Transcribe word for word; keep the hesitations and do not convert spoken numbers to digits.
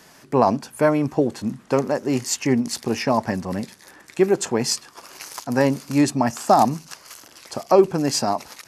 Blunt, very important. Don't let the students put a sharp end on it. Give it a twist and then use my thumb to open this up